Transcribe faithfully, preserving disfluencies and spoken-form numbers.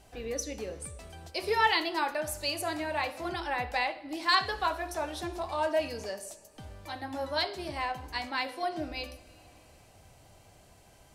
previous videos. If you are running out of space on your iPhone or iPad, we have the perfect solution for all the users. On number one, we have iMyFone Humate.